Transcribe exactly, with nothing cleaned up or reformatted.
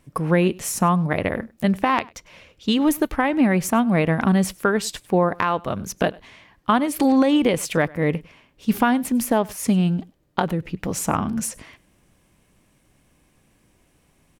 great songwriter. In fact, he was the primary songwriter on his first four albums, but on his latest record, he finds himself singing other people's songs.